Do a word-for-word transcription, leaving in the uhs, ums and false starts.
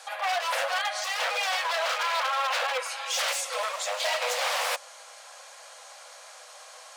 She's going to get it.